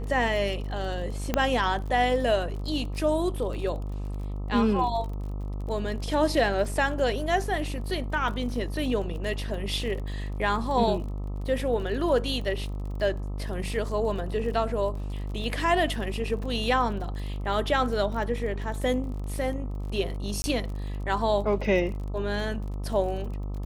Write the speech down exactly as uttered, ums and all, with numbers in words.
在呃西班牙待了一周左右，然后我们挑选了三个应该算是最大并且最有名的城市，然后就是我们落地的的城市和我们就是到时候离开的城市是不一样的，然后这样子的话就是它三三点一线，然后 OK 我们从